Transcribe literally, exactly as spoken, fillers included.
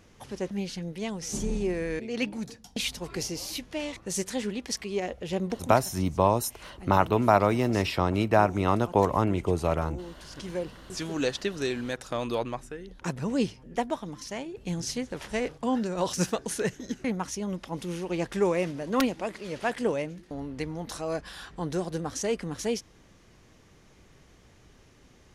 Peut-être, mais j'aime bien aussi euh, les goods. Je trouve que c'est super. C'est très joli parce que j'aime beaucoup. بس زیباست. مردم برای نشانی در میان قرآن میگذارند. Si vous l'achetez, vous allez le mettre en dehors de Marseille? Ah ben oui, d'abord à Marseille et ensuite après en dehors de Marseille. Les Marseillais, on nous prend toujours, il y a que l'O M. Ben non, il y a pas il y a pas que l'O M. On démontre en dehors de Marseille que Marseille